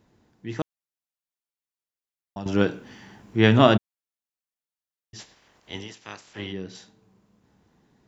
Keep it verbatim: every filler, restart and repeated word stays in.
because moderate we have not in these past three years